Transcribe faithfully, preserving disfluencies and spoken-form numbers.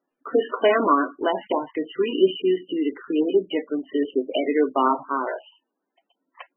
Chris Claremont left after three issues due to creative differences with editor Bob Harras.